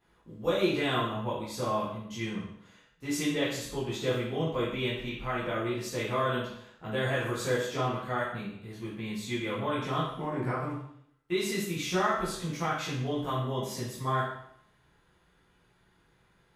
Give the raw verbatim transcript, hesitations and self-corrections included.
way down on what we saw in June. This index is published every month by B N P Paribas Real Estate Ireland, and their head of research, John McCartney, is with me in studio. Morning, John. Morning, Gavin. This is the sharpest contraction month on month since March.